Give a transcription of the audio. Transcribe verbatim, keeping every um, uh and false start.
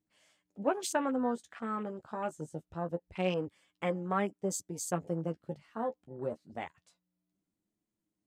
What are some of the most common causes of pelvic pain, and might this be something that could help with that?